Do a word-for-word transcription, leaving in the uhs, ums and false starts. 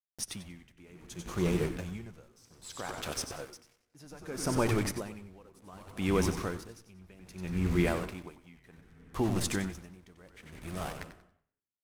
to you to be able to create a, a universe from scratch, I suppose. Does that go some way to explaining what it's like for you as a process, inventing a new reality where you can pull the strings in any direction that you like?